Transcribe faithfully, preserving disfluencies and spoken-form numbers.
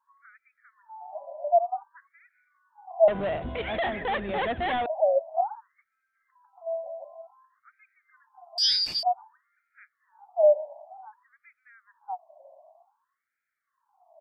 Okay. Okay, let's go.